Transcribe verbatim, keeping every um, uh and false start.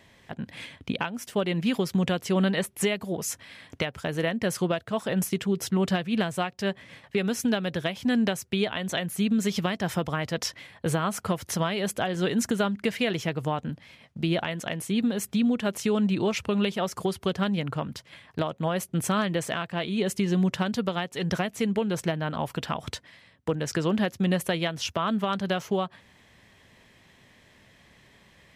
Die Angst vor den Virusmutationen ist sehr groß. Der Präsident des Robert-Koch-Instituts Lothar Wieler sagte, wir müssen damit rechnen, dass B eins eins sieben sich weiter verbreitet. SARS-C o V zwei ist also insgesamt gefährlicher geworden. B eins eins sieben ist die Mutation, die ursprünglich aus Großbritannien kommt. Laut neuesten Zahlen des R K I ist diese Mutante bereits in dreizehn Bundesländern aufgetaucht. Bundesgesundheitsminister Jens Spahn warnte davor,